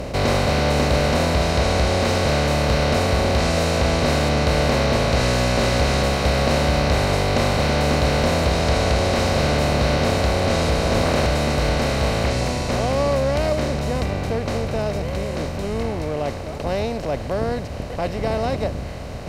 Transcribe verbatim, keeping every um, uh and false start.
Like birds. How'd you guys like it?